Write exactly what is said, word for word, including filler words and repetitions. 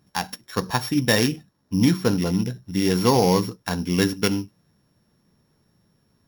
at Trepassey Bay, Newfoundland, the Azores, and Lisbon.